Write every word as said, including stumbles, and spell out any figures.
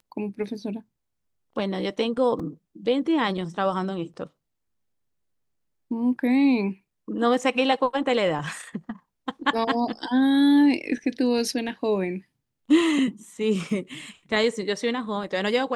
como profesora? Bueno, yo tengo veinte años trabajando en esto. Ok. No me saqué la cuenta de la edad. No, ay, es que tu voz suena joven. Sí, claro, yo soy, yo soy una joven, todavía no llevo